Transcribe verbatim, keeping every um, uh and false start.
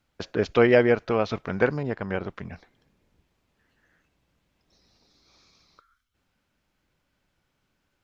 Est- Estoy abierto a sorprenderme y a cambiar de opinión.